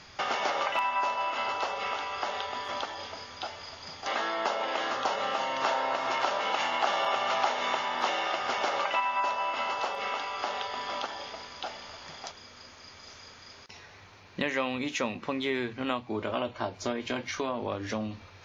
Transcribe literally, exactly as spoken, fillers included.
nhớ rồng ít trồng phong dư nó nào cụ đó là thả rơi cho chua và rồng